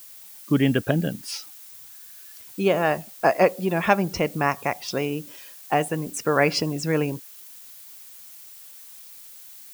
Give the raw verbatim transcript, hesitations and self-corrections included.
good independence. Yeah, uh, you know, having Ted Mack actually as an inspiration is really important.